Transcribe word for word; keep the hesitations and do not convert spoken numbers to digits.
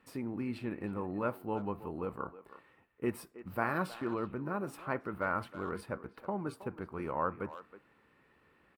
lesion in the left lobe of the liver. It's vascular, but not as hypervascular as hepatomas typically are, but